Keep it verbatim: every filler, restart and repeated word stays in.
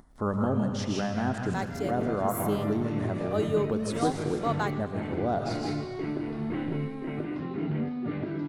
For a moment she ran after me, rather awkwardly and heavily, but swiftly, nevertheless.